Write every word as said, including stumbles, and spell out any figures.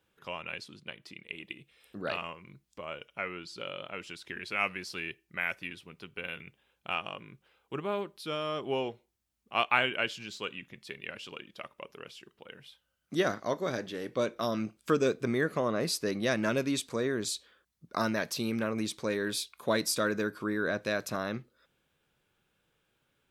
colonized was nineteen eighty. Right. Um, but I was uh, I was just curious. And obviously Matthews wouldn't have been. Um, what about? Uh, well, I I should just let you continue. I should let you talk about the rest of your players. Yeah, I'll go ahead, Jay. But um, for the the Miracle on Ice thing, yeah, none of these players on that team, none of these players quite started their career at that time.